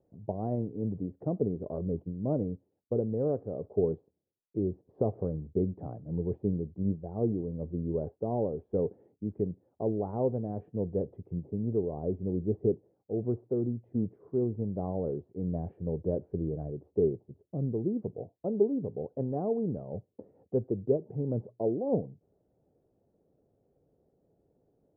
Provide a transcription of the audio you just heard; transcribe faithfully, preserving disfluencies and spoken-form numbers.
buying into these companies are making money, but America, of course, is suffering big time. I mean, we're seeing the devaluing of the U S dollar. So you can allow the national debt to continue to rise. You know, we just hit over thirty-two trillion dollars in national debt for the United States. It's unbelievable, unbelievable. And now we know that the debt payments alone